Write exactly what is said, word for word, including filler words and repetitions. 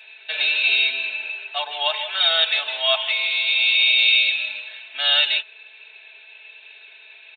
الرحمن الرحيم مالك